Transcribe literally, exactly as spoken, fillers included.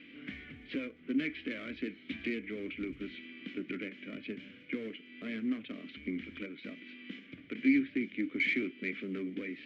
So the next day I said, dear George Lucas, the director, I said, George, I am not asking for close-ups, but do you think you could shoot me from the waist